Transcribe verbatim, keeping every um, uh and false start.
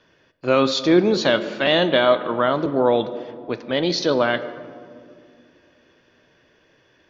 Those students have fanned out around the world, with many still active